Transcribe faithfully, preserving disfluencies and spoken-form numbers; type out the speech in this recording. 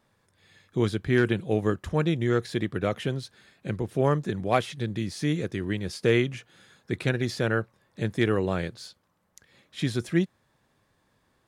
who has appeared in over twenty New York City productions and performed in Washington, D C at the Arena Stage, the Kennedy Center, and Theater Alliance. She's a three